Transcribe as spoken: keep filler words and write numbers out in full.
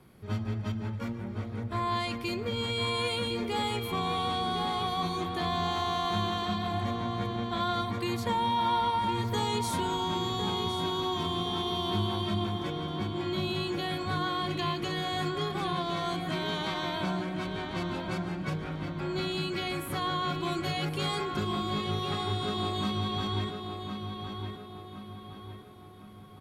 Ai, que ninguém volta ao que já deixou. Ninguém larga a grande roda. Ninguém sabe onde é que andou.